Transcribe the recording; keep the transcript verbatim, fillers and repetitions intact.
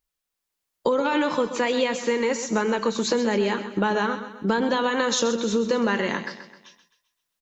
Organo-jotzailea zenez bandako zuzendaria, bada, banda bana sortu zuten barreak.